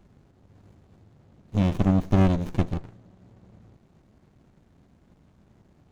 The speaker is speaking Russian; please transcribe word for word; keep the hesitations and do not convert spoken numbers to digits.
Я продолжаю.